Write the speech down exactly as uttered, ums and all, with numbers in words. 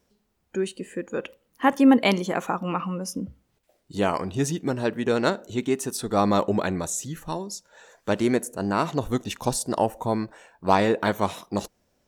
durchgeführt wird. Hat jemand ähnliche Erfahrungen machen müssen? Ja, und hier sieht man halt wieder, ne, hier geht's jetzt sogar mal um ein Massivhaus, bei dem jetzt danach noch wirklich Kosten aufkommen, weil einfach noch